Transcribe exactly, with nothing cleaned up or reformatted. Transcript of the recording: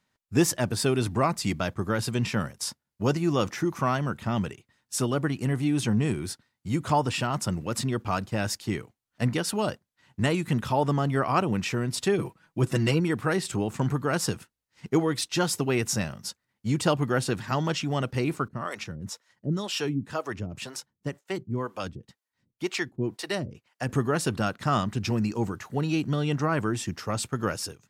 This episode is brought to you by Progressive Insurance. Whether you love true crime or comedy, celebrity interviews or news, you call the shots on what's in your podcast queue. And guess what? Now you can call them on your auto insurance too with the Name Your Price tool from Progressive. It works just the way it sounds. You tell Progressive how much you want to pay for car insurance, and they'll show you coverage options that fit your budget. Get your quote today at progressive dot com to join the over twenty-eight million drivers who trust Progressive.